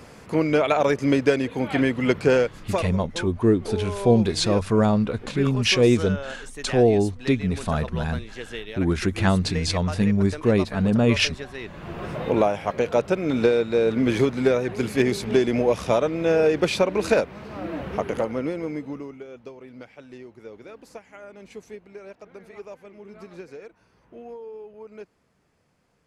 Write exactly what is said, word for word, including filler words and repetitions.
He came up to a group that had formed itself around a clean-shaven, tall, dignified man who was recounting something with great animation. والله حقيقة المجهود اللي راه يبذل فيه يوسف بليلي مؤخرا يبشر بالخير. حقيقة من وين ما يقولوا الدوري المحلي وكذا وكذا بصح أنا نشوف فيه باللي راه يقدم في إضافة لمولود الجزائر و